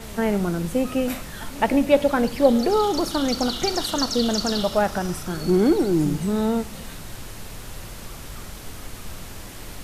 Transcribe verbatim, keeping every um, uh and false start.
Naye ni mwanamuziki. Lakini pia toka nikiwa mdogo sana nilikuwa napenda sana kuimba, nilikuwa naimba kwa kanisani. Mm. Mhm.